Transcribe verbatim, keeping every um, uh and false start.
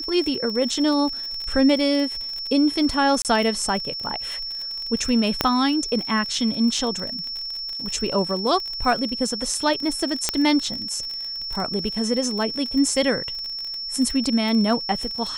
simply the original, primitive, infantile side of psychic life, which we may find in action in children, which we overlook partly because of the slightness of its dimensions, partly because it is lightly considered, since we demand no ethical